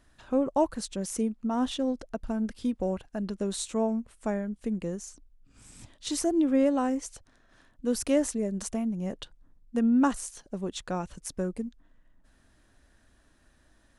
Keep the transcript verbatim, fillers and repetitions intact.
The whole orchestra seemed marshalled upon the keyboard under those strong, firm fingers. She suddenly realized, though scarcely understanding it, the must of which Garth had spoken.